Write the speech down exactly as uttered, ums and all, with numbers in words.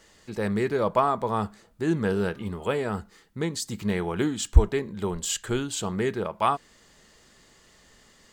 Da Mette og Barbara ved med at ignorere, mens de gnaver løs på den lunds kød, som Mette og Barbara